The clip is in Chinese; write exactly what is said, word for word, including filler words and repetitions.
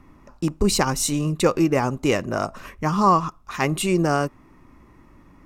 一不小心就一两点了。然后韩剧呢